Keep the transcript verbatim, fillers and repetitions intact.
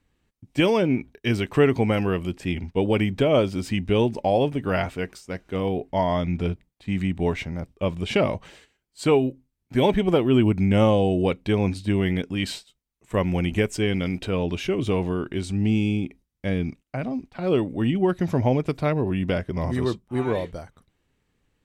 Dylan is a critical member of the team, but what he does is he builds all of the graphics that go on the T V portion of the show. So the only people that really would know what Dylan's doing, at least from when he gets in until the show's over, is me and I don't. Tyler, were you working from home at the time, or were you back in the office? We were. We were all back.